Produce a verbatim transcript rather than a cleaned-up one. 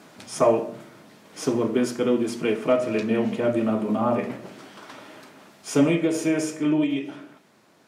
sau să vorbesc rău despre fratele meu chiar din adunare, să nu-i găsesc lui